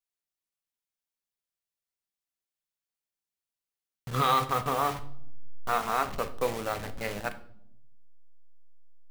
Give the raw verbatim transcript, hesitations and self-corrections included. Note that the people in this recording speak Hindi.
हाँ हाँ हाँ हाँ हाँ, सबको बुला लेंगे यार।